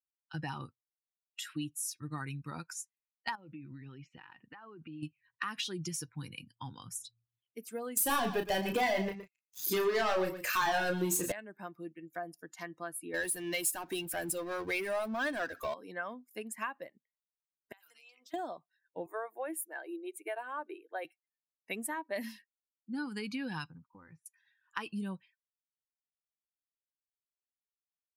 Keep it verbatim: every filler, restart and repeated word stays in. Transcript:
about tweets regarding Brooks, that would be really sad. That would be actually disappointing almost. It's really sad, but then again, here we are with Kyle and Lisa Vanderpump, who had been friends for ten plus years, and they stopped being friends over a Radar Online article. You know, things happen. Bethany and Jill over a voicemail. You need to get a hobby. Like, things happen. No, they do happen, of course. I, you know,